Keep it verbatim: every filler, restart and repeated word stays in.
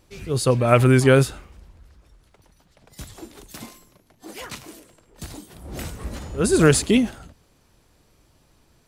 I feel so bad for these guys. This is risky.